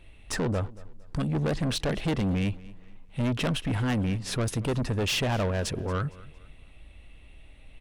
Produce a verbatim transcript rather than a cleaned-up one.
Tilda, don't you let him start hitting me. And he jumps behind me so as to get into the shadow, as it were.